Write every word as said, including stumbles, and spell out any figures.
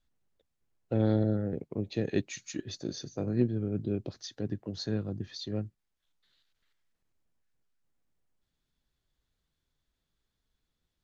Euh, ok, et tu, tu, ça ça t'arrive de, de participer à des concerts, à des festivals?